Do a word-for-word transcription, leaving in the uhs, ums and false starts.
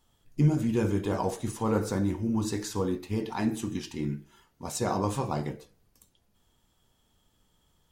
Immer wieder wird er aufgefordert, seine Homosexualität einzugestehen, was er aber verweigert.